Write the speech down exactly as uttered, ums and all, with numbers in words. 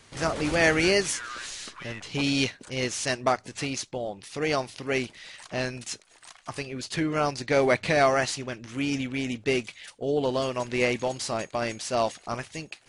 exactly where he is, and he is sent back to T-spawn. Three on three, and I think it was two rounds ago where K R S, he went really, really big all alone on the A bomb site by himself, and I think